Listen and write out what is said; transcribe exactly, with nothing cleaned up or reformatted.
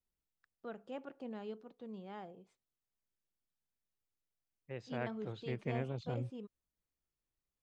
¿Por qué? Porque no hay oportunidades y la Exacto, sí, justicia tienes es razón. pésima.